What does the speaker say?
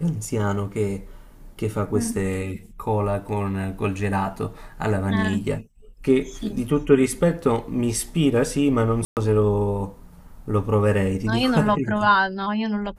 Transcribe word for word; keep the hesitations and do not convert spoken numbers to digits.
anziano che, che fa Mm. queste cola con, col gelato alla Ah, vaniglia, che sì. di tutto rispetto mi ispira, sì, ma non so se lo, lo proverei, ti No, io dico non la l'ho verità. provato, no, io non l'ho